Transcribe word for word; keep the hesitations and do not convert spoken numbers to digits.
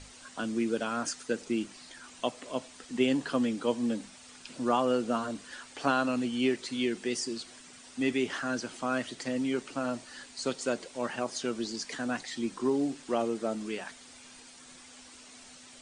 and we would ask that the up up the incoming government, rather than plan on a year-to-year basis, maybe has a five to ten year plan, such that our health services can actually grow rather than react.